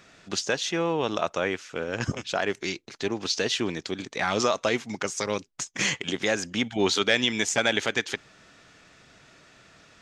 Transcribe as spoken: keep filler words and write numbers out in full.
بوستاشيو ولا قطايف آه، مش عارف ايه. قلت له بوستاشيو ونتولت ايه، عاوزة قطايف مكسرات اللي فيها زبيب وسوداني من السنة اللي فاتت في